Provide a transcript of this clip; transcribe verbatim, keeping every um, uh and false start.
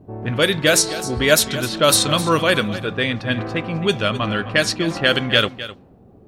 Invited guests will be asked to discuss a number of items that they intend taking with them on their Catskill Cabin getaway.